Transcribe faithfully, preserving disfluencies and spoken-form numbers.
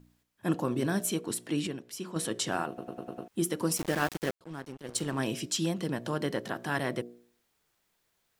în combinație cu sprijin psihosocial. Este considerat drept una dintre cele mai eficiente metode de tratare a depresiei.